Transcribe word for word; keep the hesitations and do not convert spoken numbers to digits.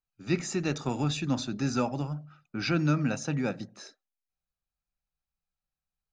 Vexé d'être reçu dans ce désordre, le jeune homme la salua vite.